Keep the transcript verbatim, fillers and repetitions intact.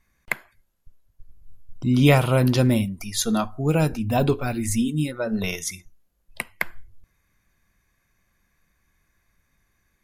Gli arrangiamenti sono a cura di Dado Parisini e Vallesi.